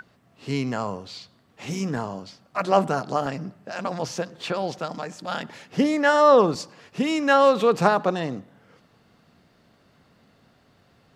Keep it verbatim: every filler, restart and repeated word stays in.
He knows. He knows. I love that line. That almost sent chills down my spine. He knows. He knows what's happening.